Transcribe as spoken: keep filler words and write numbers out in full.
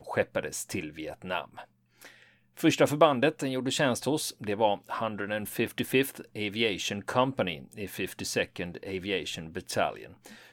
skeppades till Vietnam. Första förbandet den gjorde tjänst hos, det var one fifty-fifth Aviation Company i fifty-second Aviation Battalion.